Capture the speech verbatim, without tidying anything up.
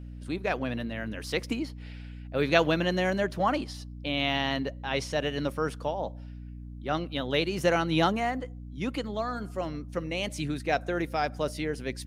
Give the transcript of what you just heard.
We've got women in there in their sixties, and we've got women in there in their twenties. And I said it in the first call. Young, you know, ladies that are on the young end, you can learn from from Nancy, who's got thirty-five plus years of experience.